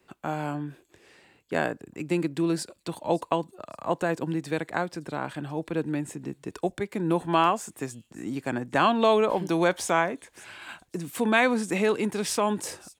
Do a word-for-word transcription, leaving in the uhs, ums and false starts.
Ehm, ja, ik denk het doel is toch ook al, altijd om dit werk uit te dragen en hopen dat mensen dit, dit oppikken. Nogmaals, het is, je kan het downloaden op de website. Het- Voor mij was het heel interessant